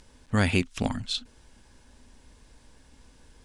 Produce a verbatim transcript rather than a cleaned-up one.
or I hate Florence.